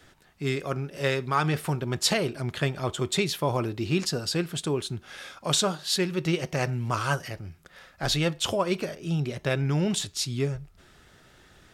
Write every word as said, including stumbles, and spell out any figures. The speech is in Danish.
øh, og den er meget mere fundamental omkring autoritetsforholdet i det hele taget og selvforståelsen, og så selve det, at der er meget af den. Altså, jeg tror ikke egentlig, at der er nogen satire,